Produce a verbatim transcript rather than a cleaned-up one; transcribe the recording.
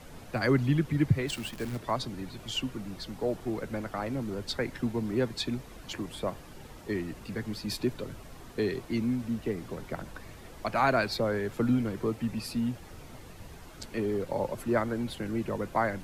Der er jo et lille bitte passus i den her pressemeddelelse fra Super League, som går på, at man regner med, at tre klubber mere vil tilslutte sig øh, de, hvad kan man sige, stifterne, øh, inden ligaen går i gang. Og der er der altså øh, forlydender i både B B C øh, og, og flere andre internationale medier om, at Bayern